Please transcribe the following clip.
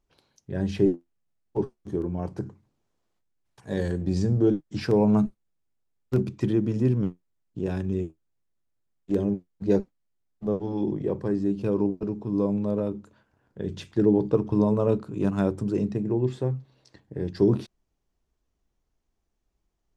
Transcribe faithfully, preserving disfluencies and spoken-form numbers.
Yani şey korkuyorum artık, e, bizim böyle iş olanakları bitirebilir mi? Yani yani yakında bu yapay zeka robotları kullanılarak, e, çipli robotlar kullanılarak yani hayatımıza entegre olursa, e, çoğu